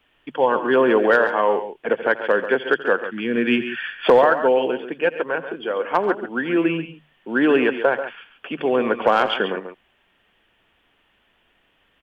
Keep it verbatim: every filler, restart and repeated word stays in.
people aren't really aware how it affects our district, our community. So our goal is to get the message out, how it really, really affects people in the classroom.